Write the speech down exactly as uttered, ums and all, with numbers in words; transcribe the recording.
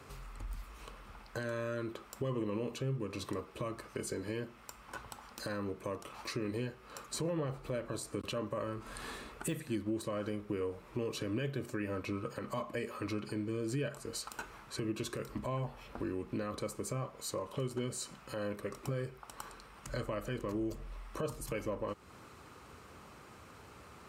And where we're going to launch in, we're just going to plug this in here, and we'll plug true in here. So when my player presses the jump button, if he keeps wall sliding, we'll launch him negative three hundred and up eight hundred in the z-axis. So if we just click compile, we will now test this out. So I'll close this and click play. If I face my wall, press the spacebar button,